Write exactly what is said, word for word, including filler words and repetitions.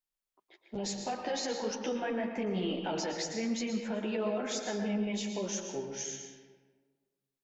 Les potes acostumen a tenir els extrems inferiors també més foscos.